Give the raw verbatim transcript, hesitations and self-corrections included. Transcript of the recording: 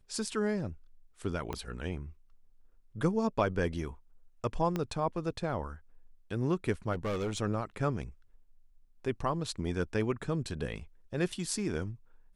Sister Anne, for that was her name, go up, I beg you, upon the top of the tower, and look if my brothers are not coming. They promised me that they would come today, and if you see them,